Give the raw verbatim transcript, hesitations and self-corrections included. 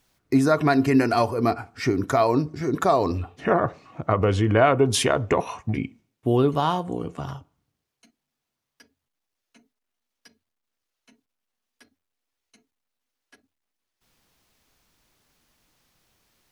Ich sag meinen Kindern auch immer, schön kauen, schön kauen. Ja, aber sie lernen's ja doch nie. Wohl wahr, wohl wahr.